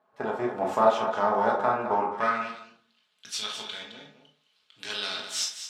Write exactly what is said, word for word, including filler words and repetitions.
תל אביב, מופע השקה, הוא היה כאן באולפן. הצלחות האלה? גלץ.